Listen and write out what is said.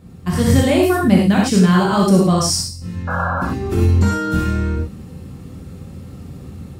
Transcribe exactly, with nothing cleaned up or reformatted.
Geleverd met Nationale Autopas.